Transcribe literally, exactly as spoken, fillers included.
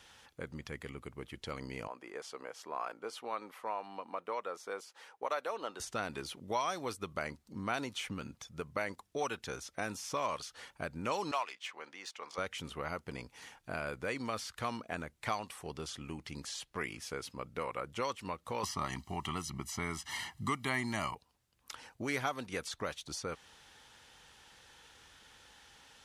Let me take a look at what you're telling me on the S M S line. This one from Madoda says, what I don't understand is why was the bank management, the bank auditors and SARS had no knowledge when these transactions were happening. Uh, they must come and account for this looting spree, says Madoda. George Makosa in Port Elizabeth says, good day, no. We haven't yet scratched the surface.